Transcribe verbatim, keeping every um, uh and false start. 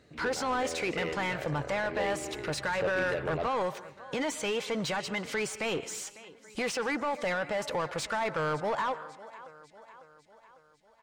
Personalized treatment plan from a therapist, prescriber, or both in a safe and judgment-free space. Your Cerebral therapist or prescriber will out...